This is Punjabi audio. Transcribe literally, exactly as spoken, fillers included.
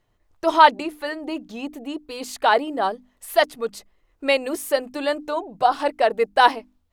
ਤੁਹਾਡੀ ਫ਼ਿਲਮ ਦੇ ਗੀਤ ਦੀ ਪੇਸ਼ਕਾਰੀ ਨਾਲ ਸੱਚਮੁੱਚ ਮੈਨੂੰ ਸੰਤੁਲਨ ਤੋਂ ਬਾਹਰ ਕਰ ਦਿੱਤਾ ਹੈ।